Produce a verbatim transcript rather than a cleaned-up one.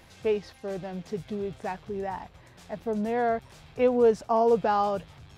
space for them to do exactly that. And from there, it was all about